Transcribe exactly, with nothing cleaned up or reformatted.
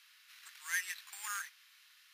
Put the radius corner